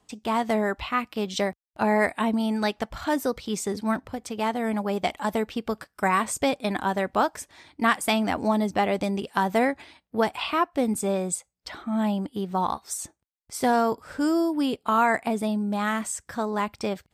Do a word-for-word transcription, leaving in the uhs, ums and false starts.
together or packaged, or, or I mean, like the puzzle pieces weren't put together in a way that other people could grasp it in other books. Not saying that one is better than the other. What happens is time evolves. So who we are as a mass collective